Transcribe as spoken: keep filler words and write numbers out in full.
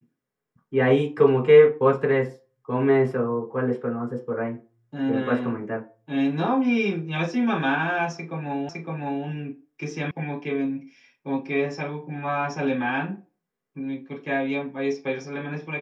Y ahí, como qué postres comes o cuáles conoces por ahí, que me puedas Eh, comentar. eh, no, mi, mi- a veces mi mamá hace como un, que se llama como que ven, como que es algo como más alemán, mm, porque había varios, varios alemanes por